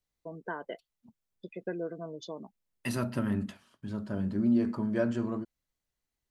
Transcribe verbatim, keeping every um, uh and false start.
scontate, perché per loro non lo sono. Esattamente, esattamente. Quindi ecco, un viaggio proprio